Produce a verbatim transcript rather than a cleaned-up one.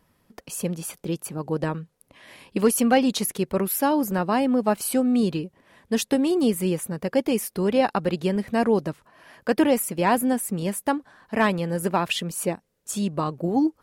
тысяча девятьсот семьдесят третьего года. Его символические паруса узнаваемы во всем мире, но что менее известно, так это история аборигенных народов, которая связана с местом, ранее называвшимся Ти-Багул,